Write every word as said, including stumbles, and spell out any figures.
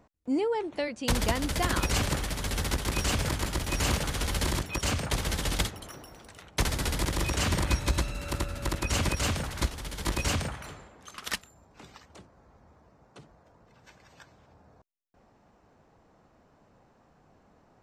New M thirteen gun sound.